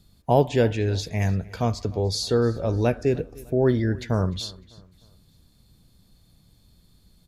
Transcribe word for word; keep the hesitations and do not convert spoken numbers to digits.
All judges and constables serve elected four-year terms.